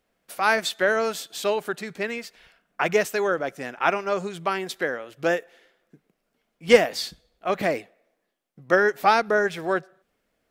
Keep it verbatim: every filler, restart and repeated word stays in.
Five sparrows sold for two pennies. I guess they were back then. I don't know who's buying sparrows, but yes. Okay. Bird, five birds are worth